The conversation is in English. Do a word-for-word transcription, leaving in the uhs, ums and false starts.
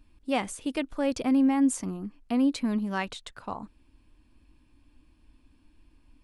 Yes, he could play to any man singing, any tune he liked to call.